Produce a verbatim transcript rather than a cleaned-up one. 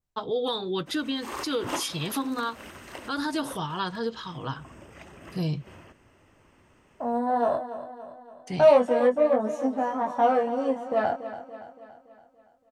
啊，我往我这边就前方呢，然后它就滑了，它就跑了。对哦，那对，我觉得这种兴趣爱好好有意思啊。